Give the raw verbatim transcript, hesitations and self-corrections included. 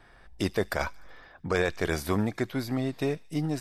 И така, бъдете разумни като змиите и не